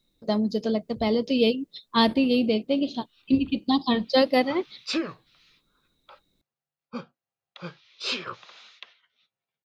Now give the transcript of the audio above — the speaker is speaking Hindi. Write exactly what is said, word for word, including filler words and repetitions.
होता है। मुझे तो लगता है पहले तो यही आते यही देखते हैं कि शादी में कितना खर्चा कर रहा है।